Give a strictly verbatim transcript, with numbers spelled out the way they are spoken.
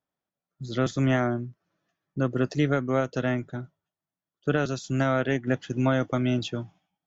"Zrozumiałem: dobrotliwa była to ręka, która zasunęła rygle przed moją pamięcią."